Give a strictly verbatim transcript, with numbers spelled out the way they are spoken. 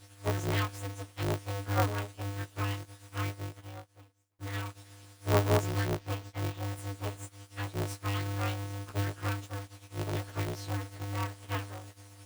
There was an absence of anything but one picture frame, ivory pale face. Now, there was an unpaid and a handsome face, out in the spine frames, a quicker contract, even a clean shirt and a bad